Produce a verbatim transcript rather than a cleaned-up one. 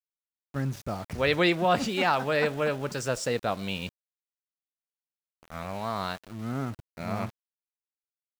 Friends talk. Wait, wait, what? Yeah, what, what, what does that say about me? Not a lot. Uh, uh.